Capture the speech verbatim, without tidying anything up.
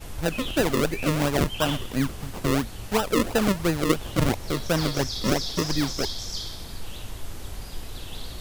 participated in the Lifetime Institute, what were some of the workshops or some of the activities that